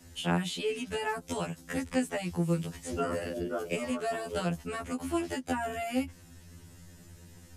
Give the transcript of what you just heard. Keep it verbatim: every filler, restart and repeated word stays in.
Așa, și eliberator. Cred că ăsta e cuvântul. Eliberator. Mi-a plăcut foarte tare